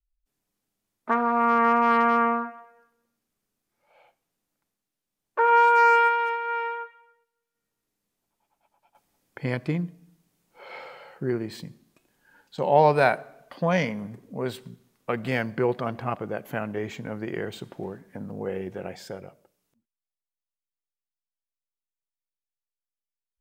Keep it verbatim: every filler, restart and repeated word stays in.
Panting, releasing. So all of that playing was, again, built on top of that foundation of the air support and the way that I set up.